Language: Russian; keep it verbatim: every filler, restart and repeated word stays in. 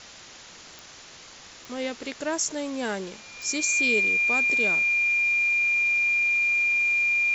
моя прекрасная няня все серии подряд